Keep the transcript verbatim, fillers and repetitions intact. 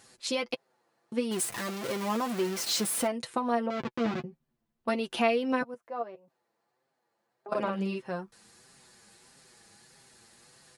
She had these, and in one of these she sent for my Lord Huon. When he came, I was going. I would not leave her.